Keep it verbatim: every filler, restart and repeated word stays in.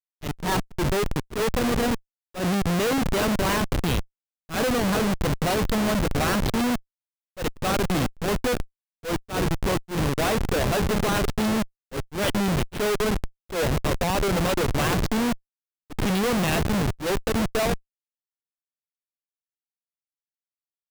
and Pastor Dave was still some of them, but he made them blaspheme. I don't know how you can tell someone to blaspheme, but it's got to be impulsive, or it's got to be close to your wife, so a husband blasphemes, or threatening the children, so a father and a mother blaspheme. Can you imagine the guilt of himself?